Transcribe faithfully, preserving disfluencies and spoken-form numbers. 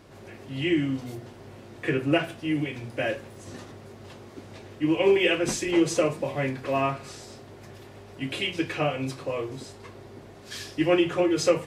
you could have left you in bed. You will only ever see yourself behind glass. You keep the curtains closed. You've only caught yourself